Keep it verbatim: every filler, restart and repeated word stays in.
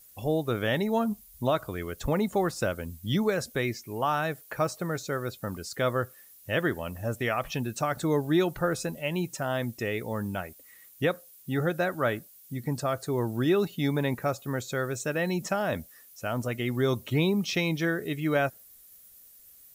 hold of anyone? Luckily, with twenty-four seven U S based live customer service from Discover, everyone has the option to talk to a real person anytime, day or night. Yep, you heard that right. You can talk to a real human in customer service at any time. Sounds like a real game changer if you ask.